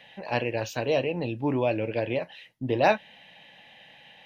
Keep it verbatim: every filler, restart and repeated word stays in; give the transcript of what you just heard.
Harrera sarearen helburua lorgarria dela